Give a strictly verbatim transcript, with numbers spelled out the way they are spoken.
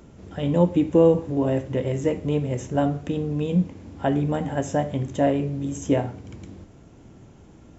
I know people who have the exact name as Lam Pin Min Aliman Hassan and Cai Bixia